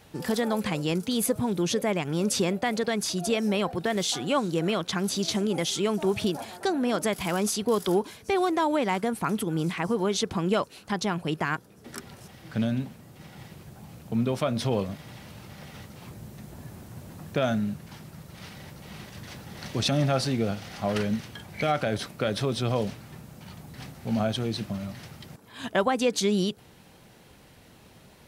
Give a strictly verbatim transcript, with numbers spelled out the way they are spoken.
柯震东坦言，第一次碰毒是在两年前，但这段期间没有不断的使用，也没有长期成瘾的使用毒品，更没有在台湾吸过毒。被问到未来跟房祖名还会不会是朋友，他这样回答：可能我们都犯错了，但我相信他是一个好人。大家改改错之后，我们还是会是朋友。而外界质疑。